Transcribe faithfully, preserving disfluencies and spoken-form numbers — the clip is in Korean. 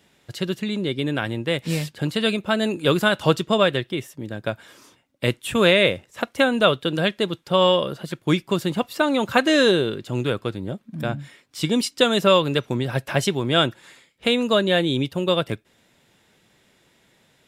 자체도 틀린 얘기는 아닌데 예. 전체적인 판은 여기서 하나 더 짚어봐야 될 게 있습니다. 그러니까 애초에 사퇴한다 어쩐다 할 때부터 사실 보이콧은 협상용 카드 정도였거든요. 그러니까 음. 지금 시점에서 근데 보면 다시 보면 해임 건의안이 이미 통과가 됐고